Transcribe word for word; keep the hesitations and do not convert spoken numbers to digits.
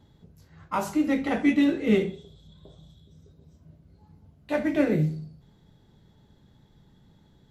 ASCII তে capital A capital A